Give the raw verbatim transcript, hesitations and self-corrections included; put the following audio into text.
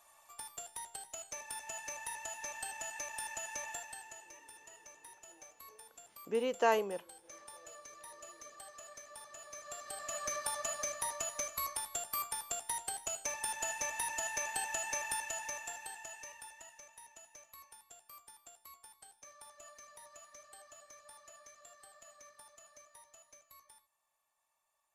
Бери таймер.